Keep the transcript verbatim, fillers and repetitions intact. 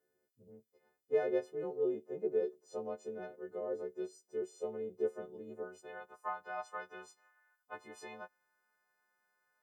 Mm-hmm. Yeah, I guess we don't really think of it so much in that regards. Like, there's, there's so many different levers there at the front desk, right? There's, like you're saying, like,